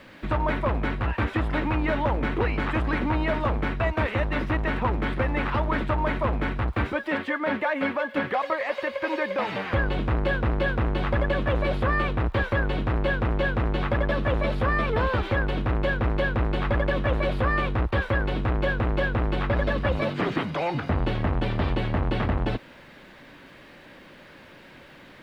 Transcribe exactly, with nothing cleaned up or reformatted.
On my phone, just leave me alone, please, just leave me alone. Then I had to sit at home, spending hours on my phone. But this German guy, he wants to gobber at the Thunderdome. Filthy dog.